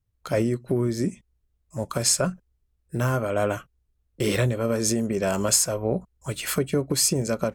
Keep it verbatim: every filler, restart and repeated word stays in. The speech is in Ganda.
Kayikuuzi, Mukasa n'abalala era ne babazimbira amasabo mu kifo ky'okusinza Katonda